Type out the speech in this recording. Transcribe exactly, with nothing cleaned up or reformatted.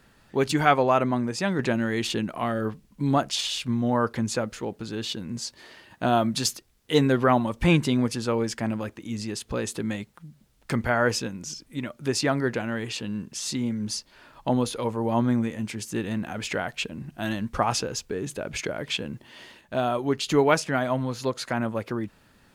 What you have a lot among this younger generation are much more conceptual positions, um, just in the realm of painting, which is always kind of like the easiest place to make comparisons. You know, this younger generation seems almost overwhelmingly interested in abstraction and in process-based abstraction, uh, which to a Western eye almost looks kind of like a re-